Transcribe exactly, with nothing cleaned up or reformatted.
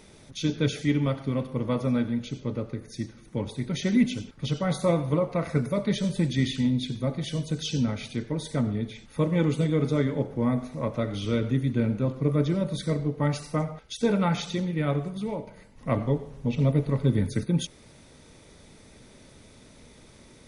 czy też firma, która odprowadza największy podatek C I T w Polsce. I to się liczy. Proszę Państwa, w latach dwa tysiące dziesiąty do dwa tysiące trzynastego Polska Miedź w formie różnego rodzaju opłat, a także dywidendy odprowadziła do Skarbu Państwa czternaście miliardów złotych, albo może nawet trochę więcej. W tym